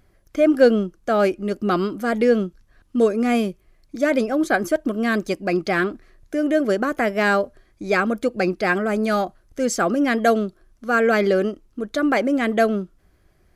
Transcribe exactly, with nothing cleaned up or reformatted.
thêm gừng, tỏi, nước mắm và đường. Mỗi ngày, gia đình ông sản xuất một nghìn chiếc bánh tráng, tương đương với ba tạ gạo, giá một chục bánh tráng loại nhỏ từ sáu mươi nghìn đồng và loại lớn một trăm bảy mươi nghìn đồng.